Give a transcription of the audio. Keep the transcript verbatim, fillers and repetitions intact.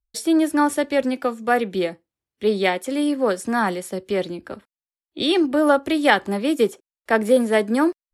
почти не знал соперников в борьбе. Приятели его знали соперников. И им было приятно видеть, как день за днем